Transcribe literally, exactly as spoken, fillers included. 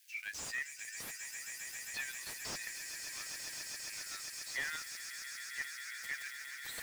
шесть семь девяносто семь. Я